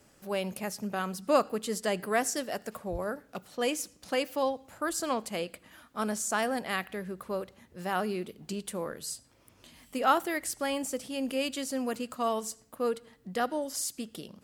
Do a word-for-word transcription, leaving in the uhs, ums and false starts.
Wayne Kestenbaum's book, which is digressive at the core, a place, playful, personal take on a silent actor who, quote, valued detours. The author explains that he engages in what he calls, quote, double speaking,